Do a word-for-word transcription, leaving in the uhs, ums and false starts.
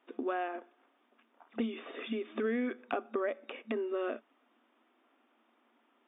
where you, she threw a brick in the